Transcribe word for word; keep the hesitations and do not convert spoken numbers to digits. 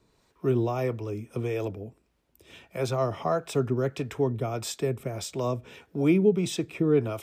reliably available. As our hearts are directed toward God's steadfast love, we will be secure enough